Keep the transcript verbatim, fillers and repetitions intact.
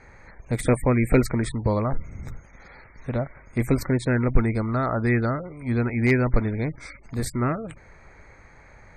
Next of all if else condition போகலாம். சரியா, if else condition என்ன பண்ணிருக்கோம்னா அதே தான், இது இதே தான் பண்ணியிருக்கேன். ஜஸ்ட் நான்